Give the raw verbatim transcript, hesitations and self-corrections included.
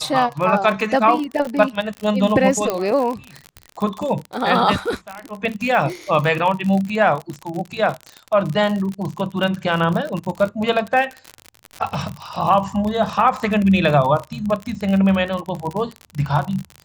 अच्छा, बोला करके दिखाओ, तभी तभी बट मैंने तुरंत दोनों इम्प्रेस फोटो हो गए हो। खुद को एंड हाँ देन स्टार्ट ओपन किया और बैकग्राउंड रिमूव किया, उसको वो किया और देन उसको तुरंत क्या नाम है उनको कर, मुझे लगता है हाफ मुझे हाफ सेकंड भी नहीं लगा होगा, तीस बत्तीस सेकंड में मैंने उनको फोटोज दिखा दी।